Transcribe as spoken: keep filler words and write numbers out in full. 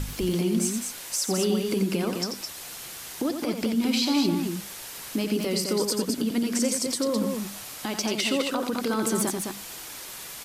feelings swathed in guilt? Would there be no shame? Maybe those thoughts wouldn't even exist at all. I take short upward glances at